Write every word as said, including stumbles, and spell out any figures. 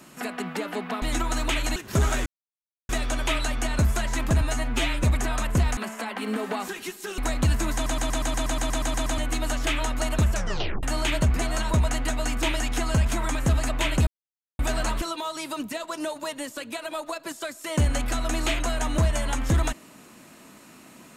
Got the devil bomb. You don't really wanna get it. Back on the road like that, I'm slashing, put him in the gang every time I tap my side. You know I'll take it to the grave, get it through so so so so so so so so so. The demons I show them, I played in my circle. Deliver the pain and I went with the devil. He told me to kill it. I carry myself like a born again villain. I'll kill him, I'll leave him dead with no witness. I got him, my weapons start sinning. They calling me lame, but I'm winning. I'm true to my